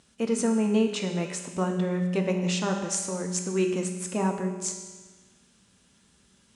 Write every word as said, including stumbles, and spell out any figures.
It is only nature makes the blunder of giving the sharpest swords the weakest scabbards.